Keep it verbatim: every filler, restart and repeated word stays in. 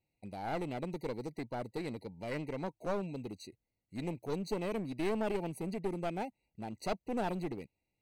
அந்த ஆளு நடந்துக்கிற விதத்தை பார்த்து எனக்கு பயங்கரமா கோபம் வந்துடுச்சு. இன்னும் கொஞ்ச நேரம் இதே மாதிரி அவன் செஞ்சுட்டு இருந்தான்னா நான் சப்புன்னு அரைஞ்சிடுவேன்.